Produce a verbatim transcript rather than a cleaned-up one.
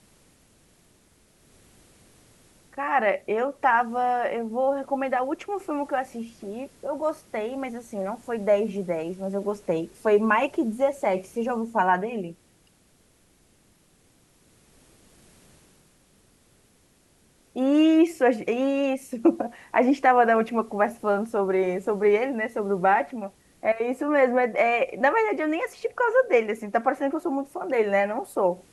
Cara, eu tava. Eu vou recomendar o último filme que eu assisti. Eu gostei, mas assim, não foi dez de dez, mas eu gostei. Foi Mike dezessete. Você já ouviu falar dele? Isso, a- isso. A gente estava na última conversa falando sobre, sobre ele, né? Sobre o Batman. É isso mesmo. É, é- na verdade, eu nem assisti por causa dele, assim. Tá parecendo que eu sou muito fã dele, né? Não sou.